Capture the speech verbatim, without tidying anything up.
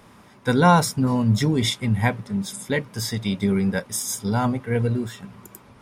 The last known Jewish inhabitants fled the city during the Islamic Revolution.